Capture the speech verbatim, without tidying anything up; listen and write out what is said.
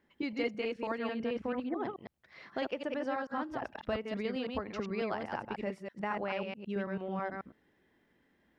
You did day forty on day forty-one. Like, it's a bizarre concept, but it's really important to realize that, because that way you are more